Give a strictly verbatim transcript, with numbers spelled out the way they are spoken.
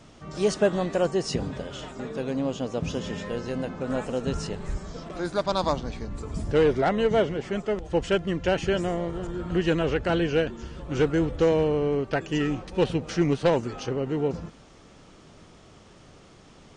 Jest pewną tradycją też. Tego nie można zaprzeczyć. To jest jednak pewna tradycja. To jest dla Pana ważne święto? To jest dla mnie ważne święto. W poprzednim czasie no, ludzie narzekali, że, że był to taki sposób przymusowy. Trzeba było